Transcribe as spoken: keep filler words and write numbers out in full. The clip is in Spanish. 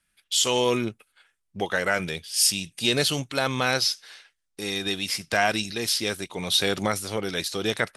Sol, Boca Grande. Si tienes un plan más eh, de visitar iglesias, de conocer más sobre la historia